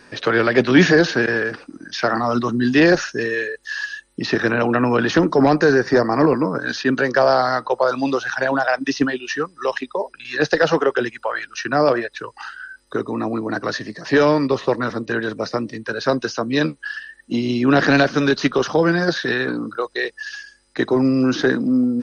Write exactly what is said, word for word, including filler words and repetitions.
La historia es la que tú dices, eh, se ha ganado el dos mil diez eh, y se genera una nueva ilusión, como antes decía Manolo, ¿no? Eh, siempre en cada Copa del Mundo se genera una grandísima ilusión, lógico, y en este caso creo que el equipo había ilusionado, había hecho creo que una muy buena clasificación, dos torneos anteriores bastante interesantes también, y una generación de chicos jóvenes, eh, creo que, que con un, un